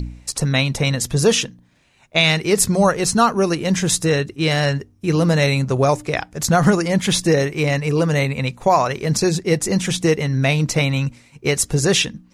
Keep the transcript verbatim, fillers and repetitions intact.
to maintain its position. And it's more, it's not really interested in eliminating the wealth gap. It's not really interested in eliminating inequality. It's, it's interested in maintaining its position.